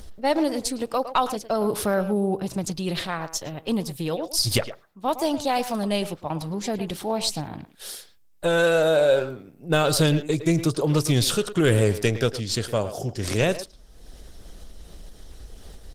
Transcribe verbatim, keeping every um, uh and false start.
We hebben het natuurlijk ook altijd over hoe het met de dieren gaat uh, in het wild. Ja. Wat denk jij van de nevelpanter? Hoe zou die ervoor staan? Uh, nou, zijn, ik denk dat omdat hij een schutkleur heeft, denk dat hij zich wel goed redt.